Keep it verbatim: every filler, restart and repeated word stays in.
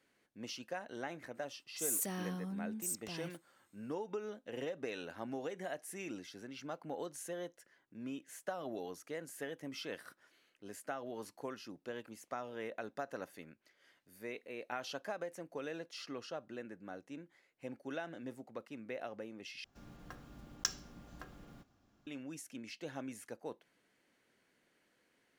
משיקה ליין חדש של בלנדד מלטין בשם נובל רבל, המורד האציל, שזה נשמע כמו עוד סרט מסטאר וורס, כן? סרט המשך לסטאר וורס כלשהו, פרק מספר אלפת אלפים. וההשקה בעצם כוללת שלושה בלנדד מלטים, הם כולם מבוקבקים ב-ארבעים ושש עם וויסקי משתי המזקקות